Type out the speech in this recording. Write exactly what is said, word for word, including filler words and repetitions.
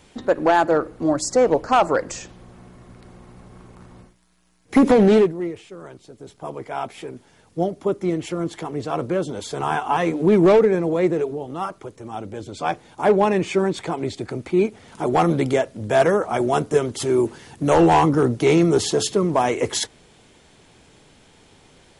but rather more stable coverage. People needed reassurance that this public option won't put the insurance companies out of business, and I, I, we wrote it in a way that it will not put them out of business. I, I want insurance companies to compete. I want them to get better. I want them to no longer game the system by ex